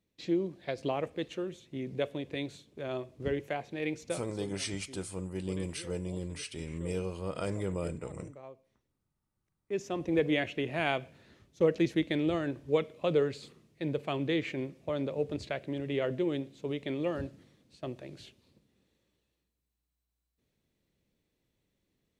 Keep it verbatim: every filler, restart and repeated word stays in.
has a lot of pictures. He definitely thinks uh, very fascinating stuff. Von der Geschichte von Villingen-Schwenningen stehen mehrere Eingemeindungen. Is something that we actually have, so at least we can learn what others in the foundation or in the OpenStack community are doing, so we can learn some things.